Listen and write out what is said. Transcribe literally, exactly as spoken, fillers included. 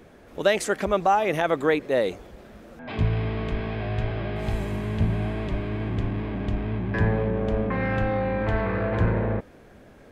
Well, thanks for coming by and have a great day.